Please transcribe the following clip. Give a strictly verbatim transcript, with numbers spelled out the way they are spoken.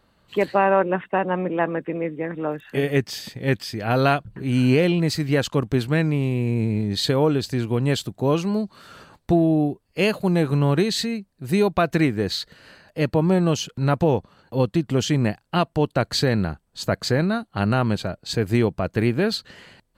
και παρόλα αυτά να μιλάμε την ίδια γλώσσα. Ε, έτσι, έτσι. Αλλά οι Έλληνες οι διασκορπισμένοι σε όλες τις γωνιές του κόσμου που έχουν γνωρίσει δύο πατρίδες. Επομένως να πω, ο τίτλος είναι «Από τα ξένα στα ξένα», ανάμεσα σε δύο πατρίδες.